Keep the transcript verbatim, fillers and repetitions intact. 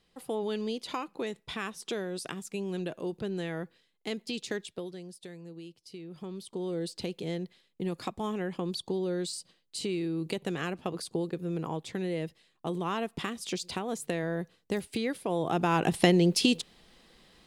When we talk with pastors, asking them to open their empty church buildings during the week to homeschoolers, take in, you know, a couple hundred homeschoolers to get them out of public school, give them an alternative. A lot of pastors tell us they're they're fearful about offending teachers.